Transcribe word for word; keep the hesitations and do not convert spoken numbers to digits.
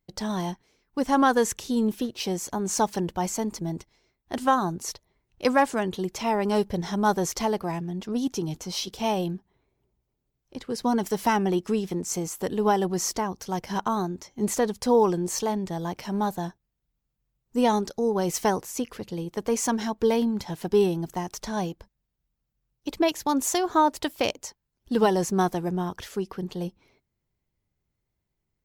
Attire, with her mother's keen features unsoftened by sentiment, advanced, irreverently tearing open her mother's telegram and reading it as she came. It was one of the family grievances that Luella was stout like her aunt instead of tall and slender like her mother. The aunt always felt secretly that they somehow blamed her for being of that type. "It makes one so hard to fit," Luella's mother remarked frequently.